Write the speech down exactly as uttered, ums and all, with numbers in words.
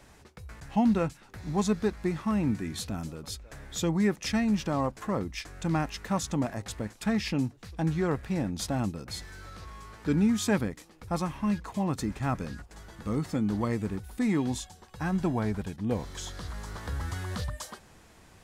Honda was a bit behind these standards, so we have changed our approach to match customer expectation and European standards. The new Civic has a high-quality cabin, both in the way that it feels and the way that it looks.